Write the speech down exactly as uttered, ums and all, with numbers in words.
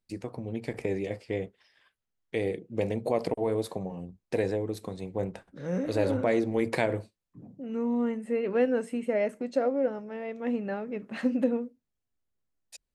Luisito Comunica que decía que eh, venden cuatro huevos como en tres euros con cincuenta. O sea, es un país muy caro. No, en serio. Bueno, sí, se había escuchado, pero no me había imaginado que tanto.